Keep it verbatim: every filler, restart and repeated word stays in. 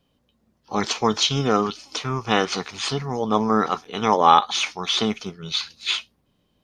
On Sportino, the tube has a considerable number of interlocks for safety reasons.